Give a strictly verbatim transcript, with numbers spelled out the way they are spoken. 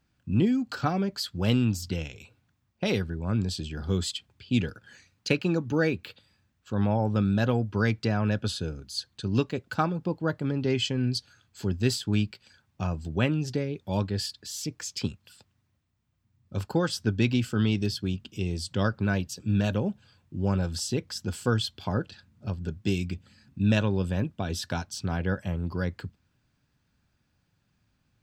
New Comics Wednesday. Hey everyone, this is your host, Peter, taking a break from all the Metal Breakdown episodes to look at comic book recommendations for this week of Wednesday, August sixteenth. Of course, the biggie for me this week is Dark Nights Metal, one of six, the first part of the big metal event by Scott Snyder and Greg Capullo.